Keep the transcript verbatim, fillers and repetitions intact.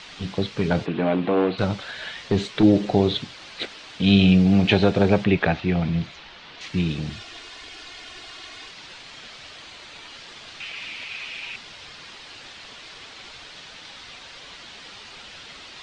pegantes de baldosa, estucos y muchas otras aplicaciones. Sí.